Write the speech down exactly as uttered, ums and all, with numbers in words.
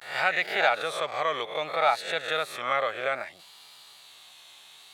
ଏହା ଦେଖି ରାଜସଭାର ଲୋକଙ୍କର ଆଶ୍ଚର୍ଯ୍ୟର ସୀମା ରହିଲା ନାହିଁ।